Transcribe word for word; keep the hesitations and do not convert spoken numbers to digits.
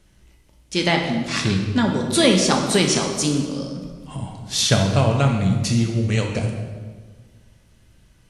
借贷平台。那我最小最小金额，哦，小到让你几乎没有感。